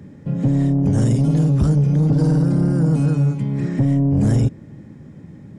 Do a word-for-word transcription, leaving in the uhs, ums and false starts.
nine भन्नुला